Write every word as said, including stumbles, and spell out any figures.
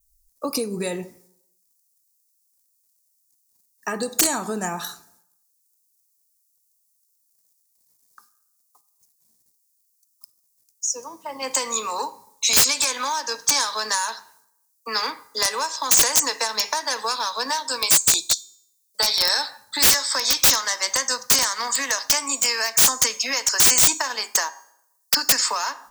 Ok Google. Adopter un renard. Selon Planète Animaux, puis-je légalement adopter un renard ? Non, la loi française ne permet pas d'avoir un renard domestique. D'ailleurs, plusieurs foyers qui en avaient adopté un ont vu leur canidé accent aigu être saisis par l'État. Toutefois,